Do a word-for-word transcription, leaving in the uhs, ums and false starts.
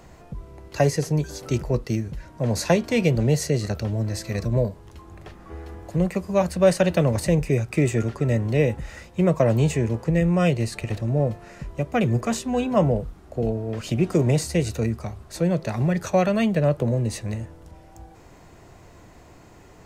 大切に生きていこうっていう、まあ、もう最低限のメッセージだと思うんですけれども、この曲が発売されたのがせんきゅうひゃくきゅうじゅうろくねんで、今からにじゅうろくねんまえですけれども、やっぱり昔も今もこう響くメッセージというか、そういうのってあんまり変わらないんだなと思うんですよね。